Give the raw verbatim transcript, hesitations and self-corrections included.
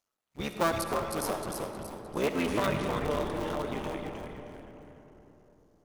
We've got sponsors. Where do we find your world and how you know you do?